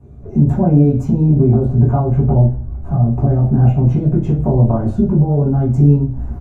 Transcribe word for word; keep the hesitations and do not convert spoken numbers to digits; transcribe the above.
In twenty eighteen, we hosted the College Football uh, Playoff National Championship, followed by Super Bowl in nineteen.